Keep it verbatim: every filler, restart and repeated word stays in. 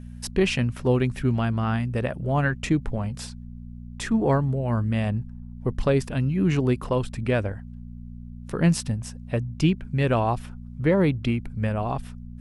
suspicion floating through my mind that at one or two points, two or more men were placed unusually close together. For instance, at deep mid-off, very deep mid-off,